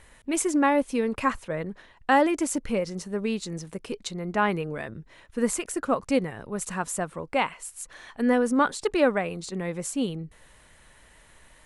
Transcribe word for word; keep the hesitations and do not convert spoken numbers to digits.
Missus Merrithew and Catherine early disappeared into the regions of the kitchen and dining room, for the six o'clock dinner was to have several guests, and there was much to be arranged and overseen.